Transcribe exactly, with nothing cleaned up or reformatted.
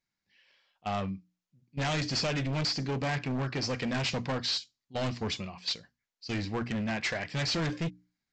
Um, now he's decided he wants to go back and work as like a national parks law enforcement officer. So he's working in that track. And I started thinking,